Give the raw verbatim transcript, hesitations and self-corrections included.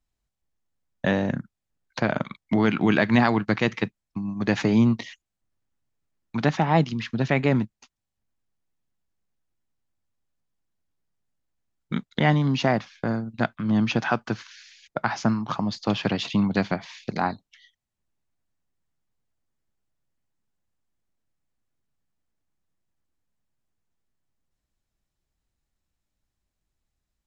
آه، ف وال- والأجنحة والباكات كانت مدافعين. مدافع عادي مش مدافع جامد. م- يعني مش عارف، آه، لا يعني مش هتحط في أحسن خمستاشر عشرين مدافع في العالم.